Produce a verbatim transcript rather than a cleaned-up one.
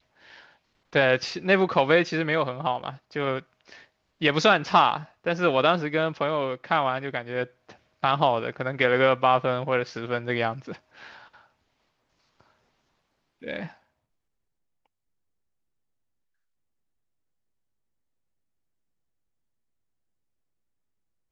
对，其那部口碑其实没有很好嘛，就也不算差，但是我当时跟朋友看完就感觉蛮好的，可能给了个八分或者十分这个样子。对，